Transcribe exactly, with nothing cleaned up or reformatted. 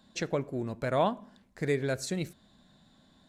C'è qualcuno, però, che le relazioni